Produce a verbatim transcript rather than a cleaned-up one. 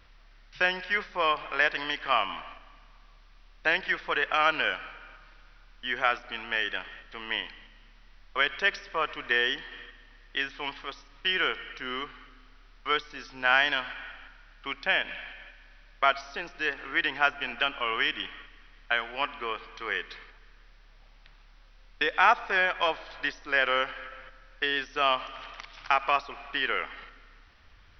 Thank you for letting me come. Thank you for the honor you has been made to me. Our text for today is from First Peter two, verses nine to ten. But since the reading has been done already, I won't go to it. The author of this letter is uh, Apostle Peter.